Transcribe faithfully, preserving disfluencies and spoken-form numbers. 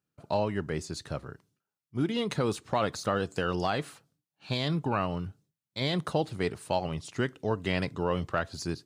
all your bases covered. Moody and Co's products started their life hand-grown and cultivated following strict organic growing practices